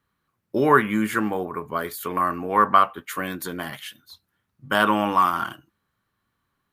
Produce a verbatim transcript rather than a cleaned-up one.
or use your mobile device to learn more about the trends and actions. Bet online.